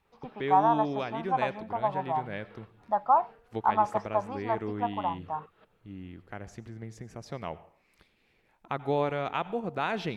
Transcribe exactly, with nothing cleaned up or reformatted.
Veio o Alírio Neto, grande Alírio Neto, vocalista brasileiro e, e o cara é simplesmente sensacional. Agora, a abordagem